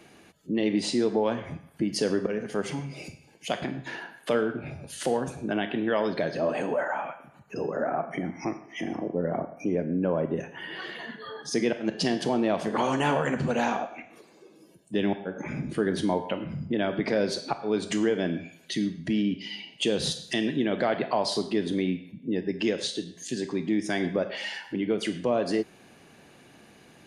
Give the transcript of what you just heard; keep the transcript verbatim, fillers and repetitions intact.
Navy SEAL boy, beats everybody the first one, second, third, fourth. Then I can hear all these guys, oh, he'll wear out, he'll wear out, you know, you know, wear out. You have no idea. So get up in the tenth one, they all figure, oh, now we're going to put out. Didn't work, friggin' smoked them, you know, because I was driven to be just, and, you know, God also gives me, you know, the gifts to physically do things, but when you go through buds, it